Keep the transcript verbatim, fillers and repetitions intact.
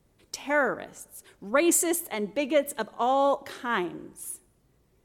terrorists, racists, and bigots of all kinds.